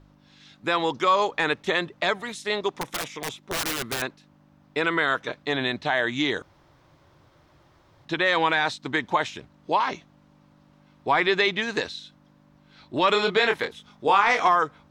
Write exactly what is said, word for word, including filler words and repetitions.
then will go and attend every single professional sporting event in America in an entire year. Today, I want to ask the big question. Why? Why do they do this? What are the benefits? Why are